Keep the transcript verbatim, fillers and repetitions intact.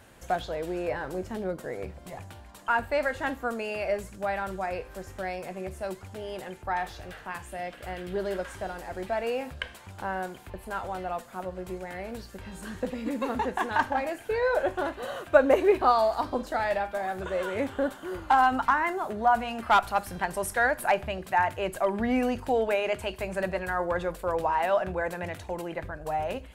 Especially, we um, we tend to agree. Yeah. Uh, favorite trend for me is white on white for spring. I think it's so clean and fresh and classic and really looks good on everybody. Um, it's not one that I'll probably be wearing just because of the baby bump. It's not quite as cute, but maybe I'll, I'll try it after I have the baby. um, I'm loving crop tops and pencil skirts. I think that it's a really cool way to take things that have been in our wardrobe for a while and wear them in a totally different way.